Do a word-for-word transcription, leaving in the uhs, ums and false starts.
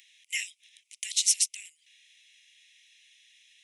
Now, the Duchess is done.